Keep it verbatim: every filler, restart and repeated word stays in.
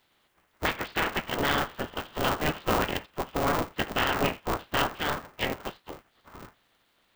Microscopic analysis of synovial fluid is performed to evaluate for cell count and crystals.